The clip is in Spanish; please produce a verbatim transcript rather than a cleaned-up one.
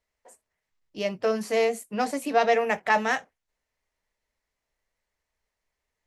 Y entonces, no sé si va a haber una cama.